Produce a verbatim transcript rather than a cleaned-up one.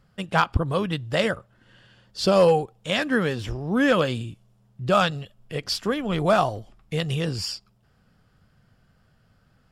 and got promoted there. So Andrew has really done extremely well in his